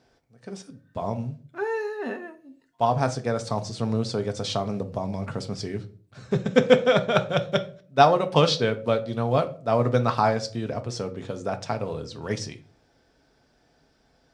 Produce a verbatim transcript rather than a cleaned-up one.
I could have said bum. Bob has to get his tonsils removed, so he gets a shot in the bum on Christmas Eve. That would have pushed it, but you know what? That would have been the highest viewed episode because that title is racy.